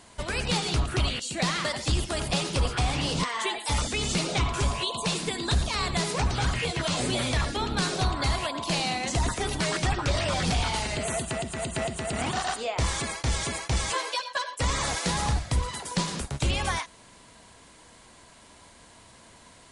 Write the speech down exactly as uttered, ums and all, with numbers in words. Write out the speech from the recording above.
We're getting pretty trash, but these boys ain't getting any ass. Drink every drink that could be tasted. Look at us, we're fucking wasted. We stumble, mumble, no one cares, just cause we're the millionaires. Yeah. Come get fucked up. Give me my